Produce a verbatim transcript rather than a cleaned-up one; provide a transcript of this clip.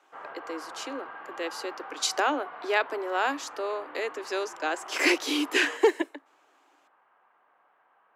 это изучила, когда я все это прочитала, я поняла, что это все сказки какие-то.